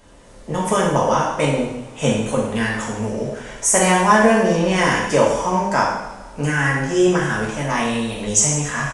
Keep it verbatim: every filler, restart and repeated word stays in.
น้องเฟิร์นบอกว่าเป็นเห็นผลงานของหนูแสดงว่าเรื่องนี้เนี่ยเกี่ยวข้องกับงานที่มหาวิทยาลัยอย่างนี้ใช่ไหมคะ